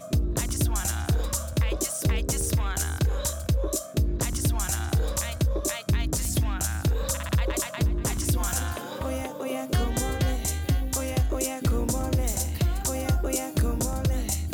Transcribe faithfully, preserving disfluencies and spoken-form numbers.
I just wanna, I just, I just wanna, I just wanna, I, I, I just wanna, I, I, I, I just wanna. Oh yeah, oh yeah, come on, oh yeah, oh yeah, come on, oh yeah, oh yeah, come on.